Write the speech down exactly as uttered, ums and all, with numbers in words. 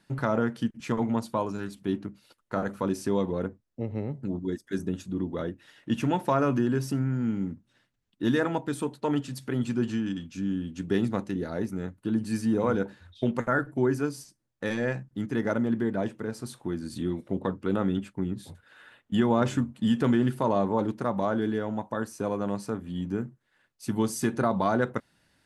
um cara que tinha algumas falas a respeito, o cara que faleceu agora, Uhum. o ex-presidente do Uruguai. E tinha uma fala dele, assim, ele era uma pessoa totalmente desprendida de, de, de bens materiais, né? Porque ele dizia, olha, comprar coisas é entregar a minha liberdade para essas coisas. E eu concordo plenamente com isso. E eu acho, e também ele falava, olha, o trabalho ele é uma parcela da nossa vida. Se você trabalha